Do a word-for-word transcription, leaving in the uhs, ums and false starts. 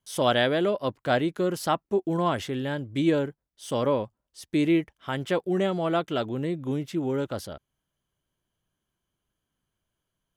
सोऱ्यावेलो अबकारी कर साप्प उणो आशिल्ल्यान बियर, सोरो, स्पिरिट हांच्या उण्या मोलाक लागूनय गोंयची वळख आसा.